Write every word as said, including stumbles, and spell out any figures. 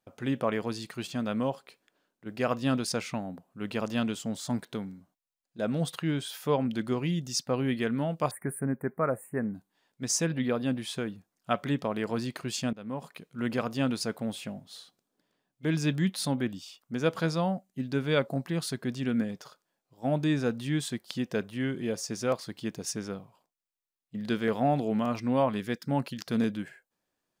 appelé par les Rosicruciens d'Amorque le gardien de sa chambre, le gardien de son sanctum. La monstrueuse forme de gorille disparut également parce que ce n'était pas la sienne, mais celle du gardien du seuil, appelé par les Rosicruciens d'Amorque le gardien de sa conscience. Belzébuth s'embellit, mais à présent, il devait accomplir ce que dit le maître. Rendez à Dieu ce qui est à Dieu et à César ce qui est à César. Il devait rendre aux mages noirs les vêtements qu'ils tenaient d'eux.